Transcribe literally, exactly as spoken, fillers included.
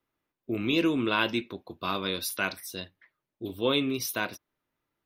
V miru mladi pokopavajo starce, v vojni starci.